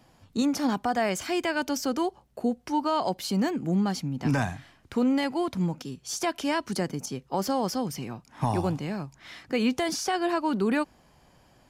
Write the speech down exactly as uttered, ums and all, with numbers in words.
인천 앞바다에 사이다가 떴어도 고프가 없이는 못 마십니다. 네. 돈 내고 돈 먹기 시작해야 부자 되지. 어서 어서 오세요. 어. 요건데요. 그러니까 일단 시작을 하고 노력